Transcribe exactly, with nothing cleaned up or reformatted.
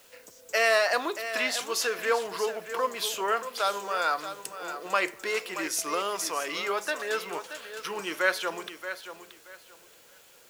É, é muito é, triste é muito você triste ver um jogo ver promissor, um jogo sabe, uma, uma, uma I P que eles lançam aí, ou até mesmo de um universo já muito...